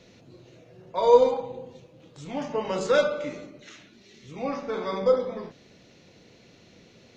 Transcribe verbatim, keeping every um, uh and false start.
او زموږ په مذهب کې زموږ پیغمبر زموږ